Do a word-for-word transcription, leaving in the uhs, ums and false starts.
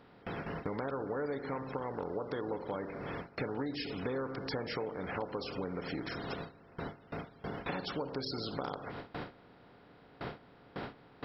no matter where they come from or what they look like, can reach their potential and help us win the future. That's what this is about.